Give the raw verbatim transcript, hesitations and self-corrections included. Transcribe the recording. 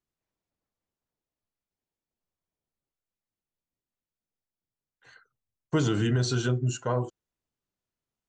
Pois eu vi imensa gente nos carros.